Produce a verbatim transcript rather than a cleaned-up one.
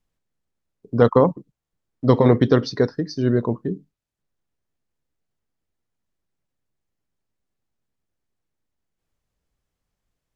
D'accord. Donc en hôpital psychiatrique, si j'ai bien compris.